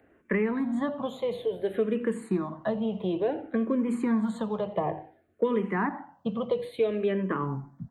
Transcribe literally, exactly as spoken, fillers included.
Realitzar processos de fabricació additiva en condicions de seguretat, qualitat i protecció ambiental.